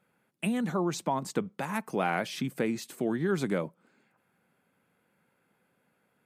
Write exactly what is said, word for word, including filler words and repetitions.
and her response to backlash she faced four years ago.